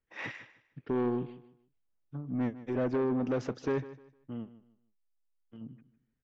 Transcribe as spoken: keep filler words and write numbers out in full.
तो मेरा जो मतलब सबसे हम्म, हम्म,